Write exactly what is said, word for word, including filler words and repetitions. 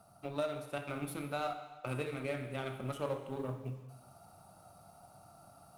والله يا مستر احنا الموسم ده بهدلنا جامد يعني، ما خدناش ولا بطولة.